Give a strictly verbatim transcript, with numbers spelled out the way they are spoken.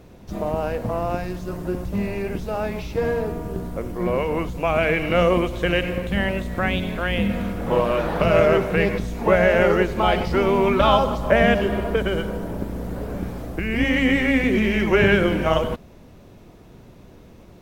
My eyes of the tears I shed, and blows my nose till it turns bright red. But perfect square is my true love's head. He will not